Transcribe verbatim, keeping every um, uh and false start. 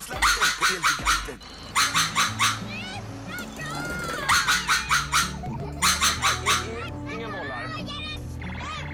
El gigante.